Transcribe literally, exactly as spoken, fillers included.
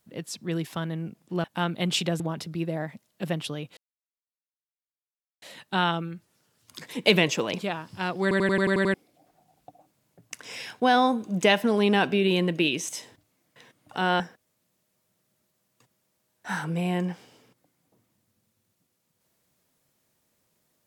It's really fun and um, and she does want to be there eventually. Um, eventually, yeah. Uh, where, where, where, where, where? Well, definitely not Beauty and the Beast. Uh, oh man.